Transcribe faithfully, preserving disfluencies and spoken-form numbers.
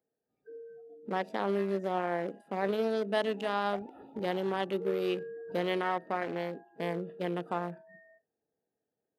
My challenges are finding a better job, getting my degree, getting our apartment, and getting a car.